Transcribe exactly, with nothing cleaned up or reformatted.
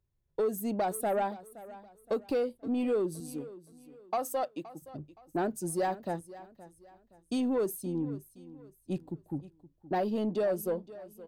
ozi gbasara oke mmiri ozuzo, ọsọ ikuku na ntụziaka, ihu osimiri, ikuku na ihe ndị ọzọ.